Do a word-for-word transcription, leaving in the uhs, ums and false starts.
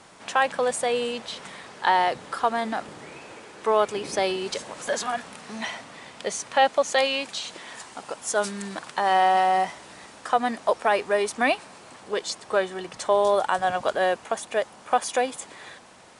tricolour sage, uh, common broadleaf sage, what's this one? This purple sage. I've got some uh, common upright rosemary, which grows really tall, and then I've got the prostrate, prostrate